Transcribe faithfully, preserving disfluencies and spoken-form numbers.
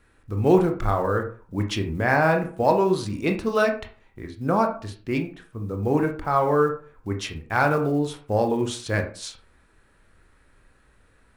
The motive power, which in man follows the intellect, is not distinct from the motive power, which in animals follows sense.